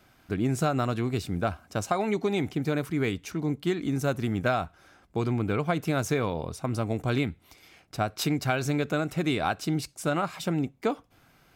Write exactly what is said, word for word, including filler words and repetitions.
인사 나눠주고 계십니다. 자, 사공육구 님, 김태현의 프리웨이 출근길 인사드립니다. 모든 분들 화이팅 하세요. 삼삼공팔 님, 자칭 잘생겼다는 테디, 아침 식사는 하십니까?